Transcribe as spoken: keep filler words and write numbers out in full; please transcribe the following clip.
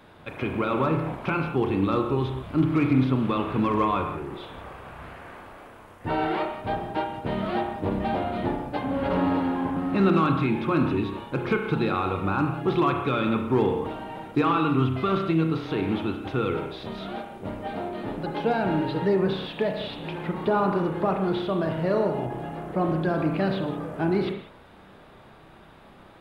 Electric railway, transporting locals and greeting some welcome arrivals. In the nineteen twenties, a trip to the Isle of Man was like going abroad. The island was bursting at the seams with tourists. The trams, they were stretched from down to the bottom of Summer Hill from the Derby Castle, and each